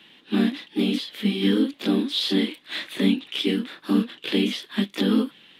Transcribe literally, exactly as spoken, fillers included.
my knees for you. Don't say thank you or please, I do.